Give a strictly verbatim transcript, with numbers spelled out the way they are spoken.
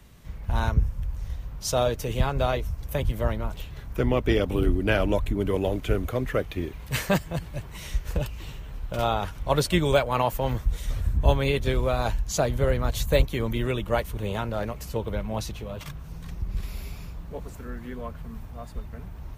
Um, so to Hyundai, thank you very much. They might be able to now lock you into a long-term contract here. uh, I'll just giggle that one off. I'm, I'm here to uh, say very much thank you and be really grateful to Hyundai, not to talk about my situation. What was the review like from last week, Brendan?